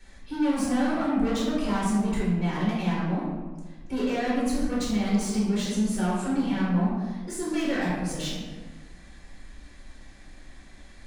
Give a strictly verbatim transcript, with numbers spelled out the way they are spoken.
He knows no unbridgeable chasm between man and animal. The arrogance with which man distinguishes himself from the animal is a later acquisition.